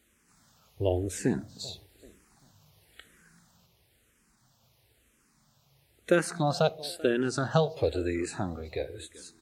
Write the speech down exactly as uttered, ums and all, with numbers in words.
long since. Death Class acts then as a helper to these hungry ghosts,